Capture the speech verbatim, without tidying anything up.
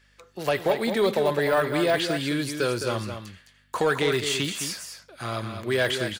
like what we do at the lumberyard, we actually use those um, corrugated sheets. Um, we actually